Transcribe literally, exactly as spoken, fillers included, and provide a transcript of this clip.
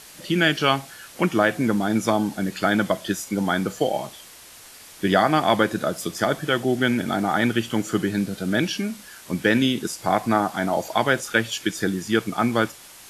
Teenager und leiten gemeinsam eine kleine Baptistengemeinde vor Ort. Juliana arbeitet als Sozialpädagogin in einer Einrichtung für behinderte Menschen und Benny ist Partner einer auf Arbeitsrecht spezialisierten Anwalts